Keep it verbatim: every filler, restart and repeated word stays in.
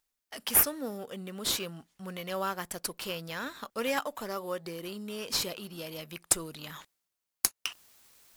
Kisumu ni muciĩ munene wa gatatũ Kenya, ũrĩa ũkoragwo ndere-inĩ cia iria rĩa Victoria.